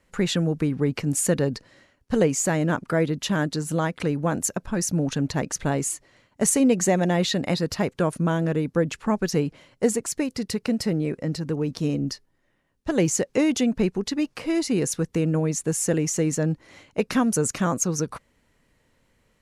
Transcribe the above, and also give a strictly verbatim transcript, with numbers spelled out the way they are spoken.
suppression will be reconsidered. Police say an upgraded charge is likely once a post-mortem takes place. A scene examination at a taped-off Mangere Bridge property is expected to continue into the weekend. Police are urging people to be courteous with their noise this silly season. It comes as councils are